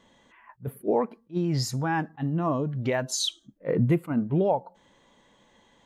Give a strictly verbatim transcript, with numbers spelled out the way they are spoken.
The fork is when a node gets a different block.